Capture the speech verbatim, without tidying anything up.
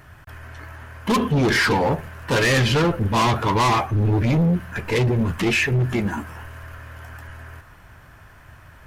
Tot i això, Teresa va acabar morint aquella mateixa matinada.